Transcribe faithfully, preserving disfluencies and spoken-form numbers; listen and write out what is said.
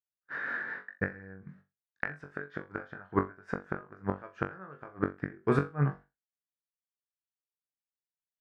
אין ספק שהעובדה שאנחנו בבית הספר וזה מרחב שונה מהמרחב הביתי עוזר לנו.